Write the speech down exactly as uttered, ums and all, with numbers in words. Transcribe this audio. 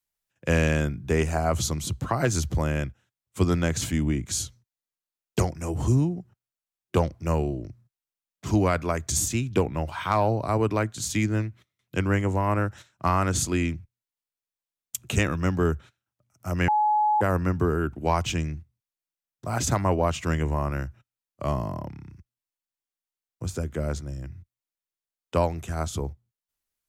and they have some surprises planned for the next few weeks. Don't know who, don't know who I'd like to see, don't know how I would like to see them in Ring of Honor. Honestly, can't remember. I mean, I remember watching, last time I watched Ring of Honor, um, what's that guy's name? Dalton Castle.